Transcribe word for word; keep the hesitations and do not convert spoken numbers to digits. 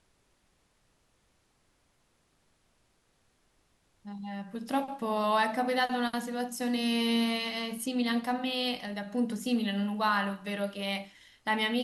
Eh, purtroppo è capitata una situazione simile anche a me, ed appunto simile, non uguale, ovvero che la mia amica